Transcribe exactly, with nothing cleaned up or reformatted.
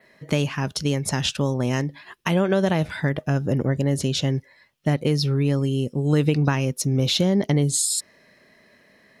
they have to the ancestral land. I don't know that I've heard of an organization that is really living by its mission and is